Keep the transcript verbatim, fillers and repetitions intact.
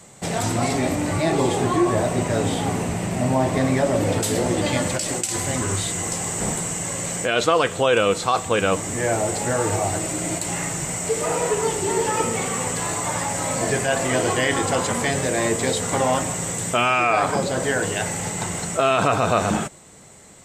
You need handles to do that because unlike any other material, you can't touch it with your fingers. Yeah, it's not like Play-Doh, it's hot Play-Doh. Yeah, it's very hot. I did that the other day to touch a fin that I had just put on. Ah. Uh, I dare you. Uh.